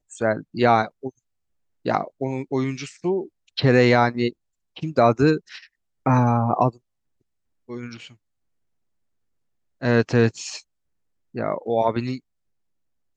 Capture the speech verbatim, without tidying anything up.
Güzel. Ya o- ya onun oyuncusu bir kere yani kimdi adı? Aa, adı oyuncusu. Evet, evet. Ya o abinin